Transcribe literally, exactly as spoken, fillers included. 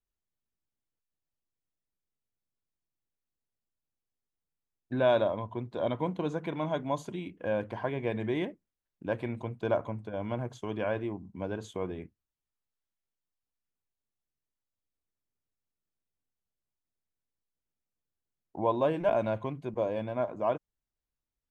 لا لا، ما كنت انا كنت بذاكر منهج مصري آه، كحاجه جانبيه. لكن كنت لا كنت منهج سعودي عادي ومدارس سعوديه. والله لا، انا كنت بقى يعني انا عارف.